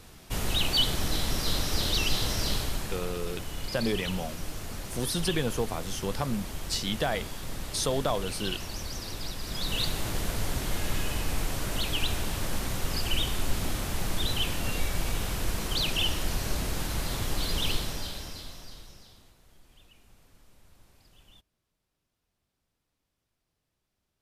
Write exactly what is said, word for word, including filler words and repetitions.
的战略联盟，福斯这边的说法是说，他们期待收到的是